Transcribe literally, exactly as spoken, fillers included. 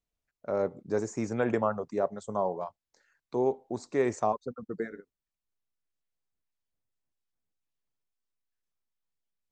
जैसे seasonal demand होती है, आपने सुना होगा, तो उसके हिसाब से मैं प्रिपेयर कर।